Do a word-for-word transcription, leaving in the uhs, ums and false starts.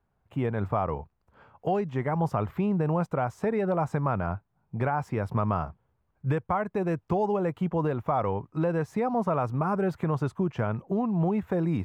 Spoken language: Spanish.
aquí en El Faro. Hoy llegamos al fin de nuestra serie de la semana, Gracias, Mamá. De parte de todo el equipo del Faro, le deseamos a las madres que nos escuchan un muy feliz